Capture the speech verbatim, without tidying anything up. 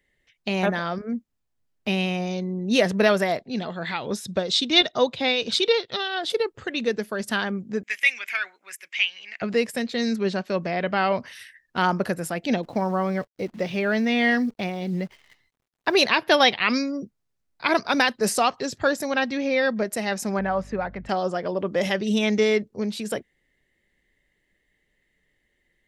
And okay. um and yes, but that was at, you know, her house. But she did okay. She did uh she did pretty good the first time. The, the thing with her was the pain of the extensions, which I feel bad about. Um, because it's like, you know, cornrowing it, the hair in there. And I mean, I feel like I'm I'm not the softest person when I do hair, but to have someone else who I could tell is like a little bit heavy handed when she's like,